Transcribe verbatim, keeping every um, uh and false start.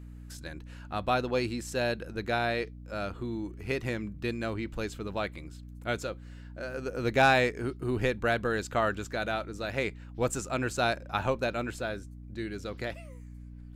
accident. Uh, by the way, he said the guy uh, who hit him didn't know he plays for the Vikings. All right, so uh, the, the guy who, who hit Bradbury's car just got out and was like, hey, what's this undersized? I hope that undersized dude is okay.